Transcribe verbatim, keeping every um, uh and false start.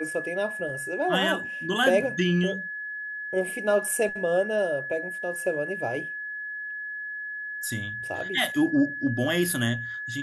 só tem na França. Você vai Ah, lá, é do pega ladinho. um, um final de semana, pega um final de semana e vai, Sim. sabe? É, o, o, o bom é isso, né?